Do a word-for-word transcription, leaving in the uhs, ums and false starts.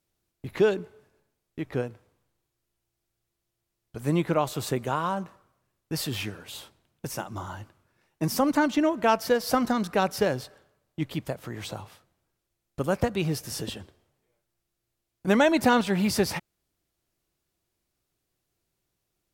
You could. You could. But then you could also say, God, this is yours. It's not mine. And sometimes, you know what God says? Sometimes God says, you keep that for yourself. But let that be his decision. And there might be times where he says,